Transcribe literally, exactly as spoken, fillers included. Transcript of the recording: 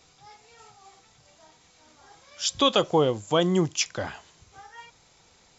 что такое вонючка